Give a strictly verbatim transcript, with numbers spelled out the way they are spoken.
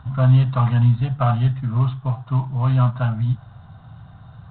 La compagnie est organisée par Lietuvos Sporto Orientaviai.